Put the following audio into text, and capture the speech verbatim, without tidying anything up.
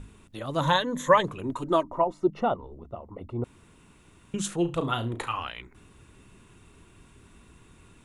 the other hand, Franklin could not cross the channel without making it useful to mankind.